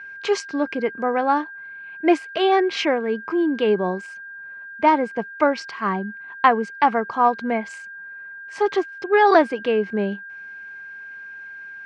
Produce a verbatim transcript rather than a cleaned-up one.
Just look at it, Marilla. Miss Anne Shirley, Green Gables. That is the first time I was ever called Miss. Such a thrill as it gave me.